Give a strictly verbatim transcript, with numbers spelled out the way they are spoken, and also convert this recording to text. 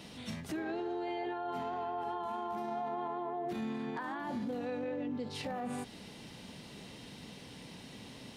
Through it all, I've learned to trust.